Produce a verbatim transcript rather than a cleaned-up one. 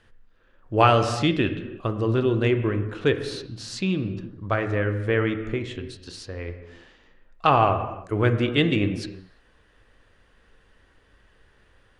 while seated on the little neighboring cliffs, seemed by their very patience to say, "Ah, when the Indians